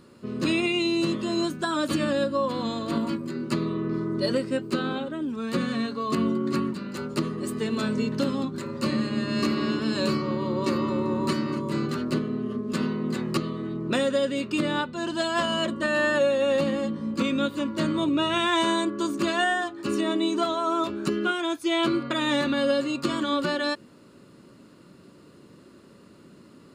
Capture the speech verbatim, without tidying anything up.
Y que yo estaba ciego, te dejé para luego este maldito ego. Me dediqué a perderte y me ausenté en momentos que se han ido para siempre. Me dediqué a no ver